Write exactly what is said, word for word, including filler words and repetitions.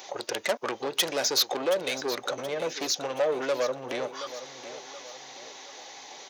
கொடுத்துருக்கேன். ஒரு கோச்சிங் கிளாஸஸ்க்குள்ள நீங்க ஒரு கம்மியான ஃபீஸ் மூலமா உள்ள வர முடியும்.